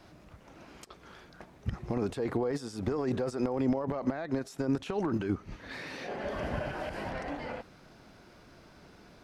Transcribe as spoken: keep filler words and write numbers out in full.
One of the takeaways is that Billy doesn't know any more about magnets than the children do.